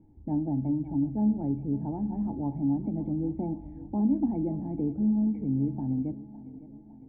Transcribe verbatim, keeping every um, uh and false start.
兩個人並重申維持台灣海峽和平穩定嘅重要性，話呢個係印太地區安全與繁榮嘅